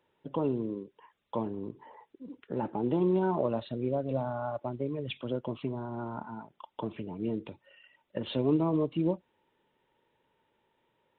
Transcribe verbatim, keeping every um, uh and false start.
con, con la pandemia o la salida de la pandemia después del confina, confinamiento. El segundo motivo